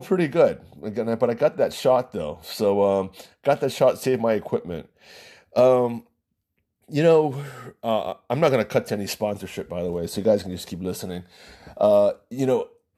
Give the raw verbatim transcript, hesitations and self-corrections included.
pretty good. But I got that shot, though. So um, got that shot, saved my equipment. Um, you know, uh, I'm not going to cut to any sponsorship, by the way, so you guys can just keep listening. Uh, you know,